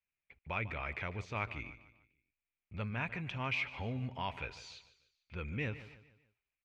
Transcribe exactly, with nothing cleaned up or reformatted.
by Guy Kawasaki. The Macintosh Home Office, the myth